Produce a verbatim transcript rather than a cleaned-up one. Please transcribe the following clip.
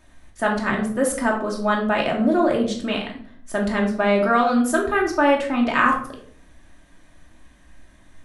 Sometimes this cup was won by a middle-aged man, sometimes by a girl, and sometimes by a trained athlete.